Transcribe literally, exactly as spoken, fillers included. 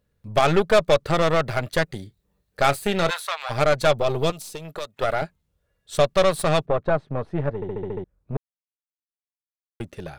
ବାଲୁକା ପଥରର ଢାଞ୍ଚାଟି କାଶୀ ନରେଶ ମହାରାଜା ବଲୱନ୍ତ ସିଂଙ୍କ ଦ୍ୱାରା ସତର ଶହ ପଚାଶ ମସିହାରେ ହୋଇଥିଲା।